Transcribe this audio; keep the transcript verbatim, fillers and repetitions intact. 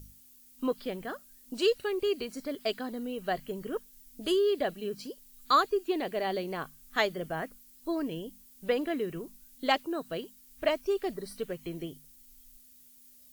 ముఖ్యంగా G twenty digital economy working group DEWG ఆతిథ్య నగరాలైన హైదరాబాద్, పూణె, బెంగళూరు, లక్నోపై ప్రత్యేక దృష్టి పెట్టింది.